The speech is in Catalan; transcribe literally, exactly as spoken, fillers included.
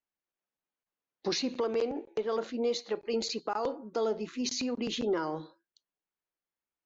Possiblement era la finestra principal de l'edifici original.